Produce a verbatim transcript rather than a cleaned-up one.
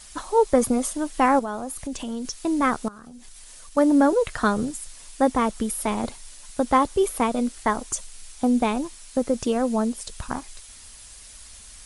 The whole business of a farewell is contained in that line. When the moment comes, let that be said, let that be said and felt, and then let the dear ones depart.